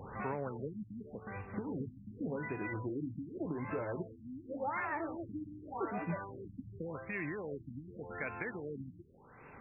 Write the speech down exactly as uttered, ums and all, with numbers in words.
Her only truth was that it was eighty-eight inside. Wow! For a few years, it got bigger.